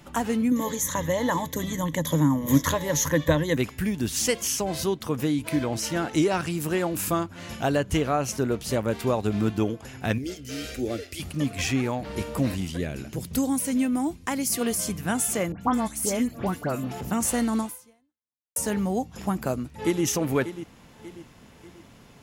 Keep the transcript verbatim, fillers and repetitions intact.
Avenue Maurice Ravel à Antony dans le quatre-vingt-onze. Vous traverserez Paris avec plus de sept cents autres véhicules anciens et arriverez enfin à la terrasse de l'Observatoire de Meudon à midi pour un pique-nique géant et convivial. Pour tout renseignement, allez sur le site vincennes en ancienne point com. vincennes en ancienne, seul mot point com. Et les sans-voitures.